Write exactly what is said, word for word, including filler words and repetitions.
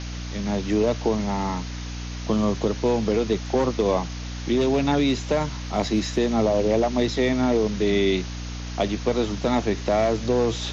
en ayuda con, la, con los cuerpos de bomberos de Córdoba y de Buenavista, asisten a la vereda de la Maicena, donde allí pues resultan afectadas dos